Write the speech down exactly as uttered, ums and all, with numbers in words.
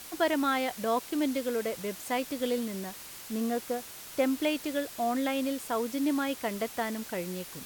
പരമായ ഡോക്യുമെന്റുകളുടെ വെബ്സൈറ്റുകളിൽ നിന്ന് നിങ്ങൾക്ക് ടെംപ്ലേറ്റുകൾ ഓൺലൈനിൽ സൗജന്യമായി കണ്ടെത്താനും കഴിഞ്ഞേക്കും.